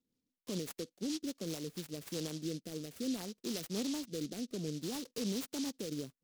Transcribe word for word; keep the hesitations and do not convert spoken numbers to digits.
Con esto cumple con la legislación ambiental nacional y las normas del Banco Mundial en esta materia.